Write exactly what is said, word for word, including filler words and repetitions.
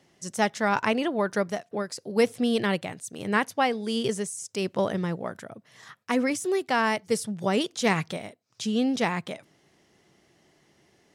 et cetera. I need a wardrobe that works with me, not against me. And that's why Lee is a staple in my wardrobe. I recently got this white jacket, jean jacket.